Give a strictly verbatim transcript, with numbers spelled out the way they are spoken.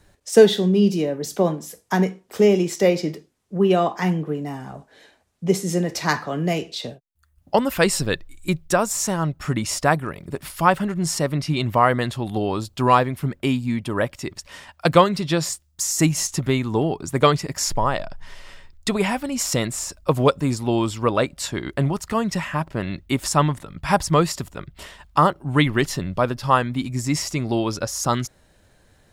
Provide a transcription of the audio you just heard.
social media response, and it clearly stated, "We are angry now. This is an attack on nature." On the face of it, it does sound pretty staggering that five hundred seventy environmental laws deriving from E U directives are going to just cease to be laws. They're going to expire. Do we have any sense of what these laws relate to and what's going to happen if some of them, perhaps most of them, aren't rewritten by the time the existing laws are sunset?